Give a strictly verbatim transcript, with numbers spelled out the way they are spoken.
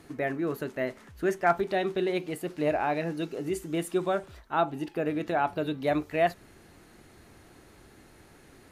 Band भी हो सकता है। सो इस काफ़ी टाइम पहले एक ऐसे प्लेयर आ गए थे जो जिस बेस के ऊपर आप विजिट करोगे तो आपका जो गेम क्रैश